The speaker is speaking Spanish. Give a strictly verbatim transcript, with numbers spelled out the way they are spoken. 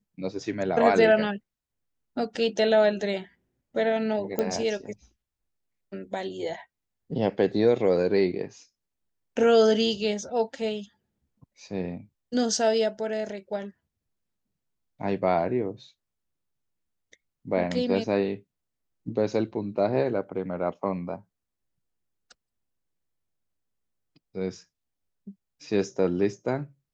No sé si me la Prefiero valga. no. Ok, te la valdría, pero no considero que Gracias. es válida. Y apellido Rodríguez. Rodríguez, ok. Sí, No sabía por R cuál. hay varios. Bueno, Ok, me... entonces ahí ves el puntaje de la primera ronda. Entonces, si estás lista,